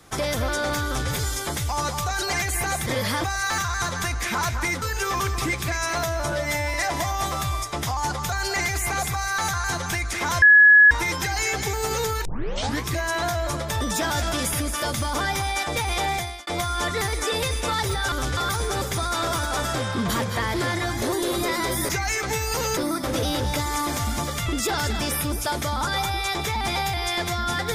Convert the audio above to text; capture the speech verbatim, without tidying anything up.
सब